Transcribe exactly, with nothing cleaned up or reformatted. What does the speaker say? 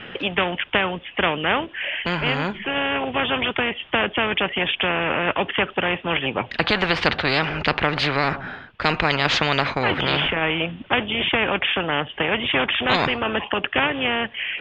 idą w tę stronę, mhm. więc uważam, że to jest ta, cały czas jeszcze opcja, która jest możliwa. A kiedy wystartuje ta prawdziwa kampania Szymona Hołowni? A dzisiaj, a dzisiaj o trzynastej. A dzisiaj o trzynastej o. mamy spotkanie.